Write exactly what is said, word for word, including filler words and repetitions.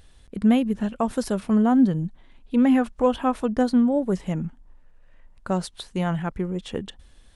It may be that officer from London. He may have brought half a dozen more with him," gasped the unhappy Richard.